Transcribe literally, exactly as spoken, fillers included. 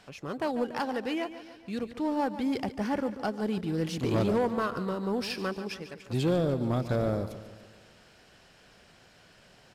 معناتها والاغلبيه يربطوها بالتهرب الضريبي ولا الجبائي اللي هو ما ماهوش معناتها مش هذا ديجا معناتها